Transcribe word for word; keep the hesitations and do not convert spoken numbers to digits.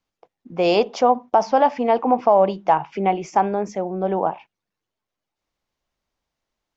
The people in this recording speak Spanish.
De hecho, pasó a la final como favorita, finalizando en segundo lugar.